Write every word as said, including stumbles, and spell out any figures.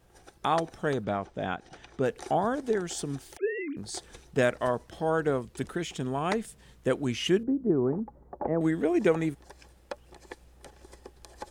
I'll pray about that. But are there some things that are part of the Christian life that we should be doing, and we really don't even